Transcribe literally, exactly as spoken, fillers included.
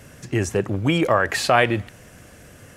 is that we are excited